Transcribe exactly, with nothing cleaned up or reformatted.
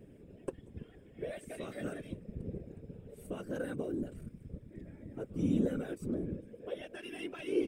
फखर है बॉलर, अकील है बैट्समैन। भाई इधर ही नहीं भाई।